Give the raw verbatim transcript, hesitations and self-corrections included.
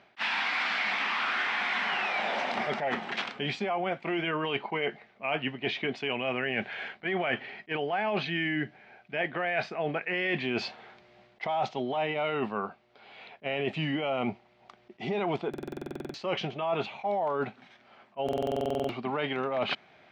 Okay, you see I went through there really quick. I you guess you couldn't see on the other end. But anyway, it allows you, that grass on the edges tries to lay over. And if you um, hit it with it, the suction's not as hard with the regular uh,